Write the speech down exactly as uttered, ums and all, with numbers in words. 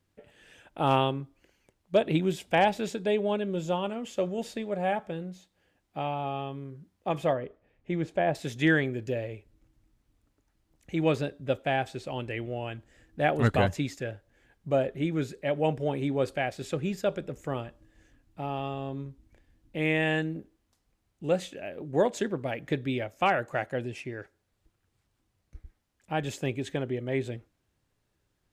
Um, but he was fastest at day one in Misano, so we'll see what happens. Um, I'm sorry, he was fastest during the day. He wasn't the fastest on day one. That was okay. Bautista. But he was, at one point, he was fastest. So he's up at the front. Um, and let's uh, World Superbike could be a firecracker this year. I just think it's going to be amazing.